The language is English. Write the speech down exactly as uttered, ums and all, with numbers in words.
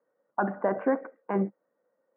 obstetric and